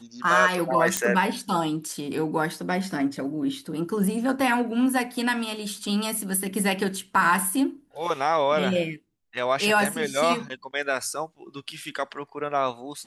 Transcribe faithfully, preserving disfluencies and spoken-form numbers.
E de Ah, eu maratona mais gosto série. bastante. Eu gosto bastante, Augusto. Inclusive, eu tenho alguns aqui na minha listinha, se você quiser que eu te passe. Ô, na hora. Eu acho Eu até melhor assisti. recomendação do que ficar procurando avulso